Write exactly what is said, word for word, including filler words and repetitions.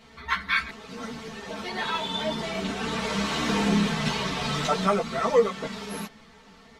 अच्छा लगता है ना गोलगप्पे।